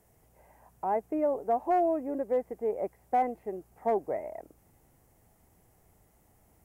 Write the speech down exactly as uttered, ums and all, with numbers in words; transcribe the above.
I feel the whole university expansion program